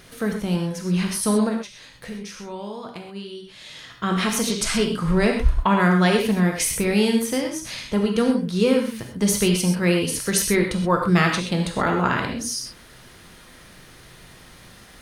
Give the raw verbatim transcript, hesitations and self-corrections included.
for things. We have so much control, and we um, have such a tight grip on our life and our experiences that we don't give the space and grace for Spirit to work magic into our lives.